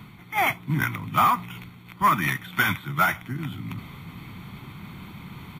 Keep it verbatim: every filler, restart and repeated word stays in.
No doubt. For the expensive actors and